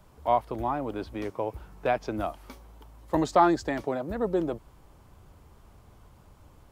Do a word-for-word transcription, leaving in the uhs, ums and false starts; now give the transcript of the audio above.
off the line with this vehicle, that's enough. From a styling standpoint, I've never been the